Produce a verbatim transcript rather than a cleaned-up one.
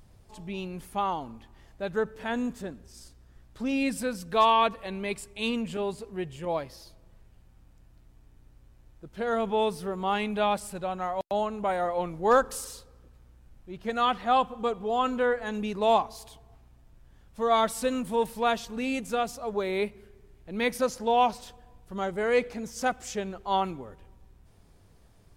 being found, that repentance pleases God and makes angels rejoice. The parables remind us that on our own, by our own works, we cannot help but wander and be lost. For our sinful flesh leads us away and makes us lost from our very conception onward.